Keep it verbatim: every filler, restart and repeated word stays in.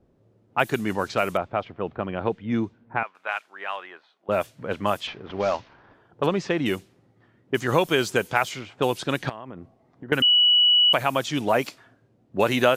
I couldn't be more excited about Pastor Philip coming. I hope you have that reality as left as much as well. But let me say to you, if your hope is that Pastor Philip's going to come and you're going to by how much you like what he does,